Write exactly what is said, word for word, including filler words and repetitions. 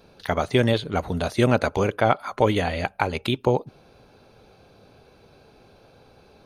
excavaciones, la Fundación Atapuerca apoya al equipo